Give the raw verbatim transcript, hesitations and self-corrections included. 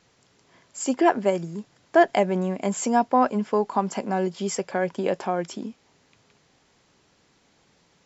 Siglap Valley Third Avenue and Singapore Infocomm Technology Security Authority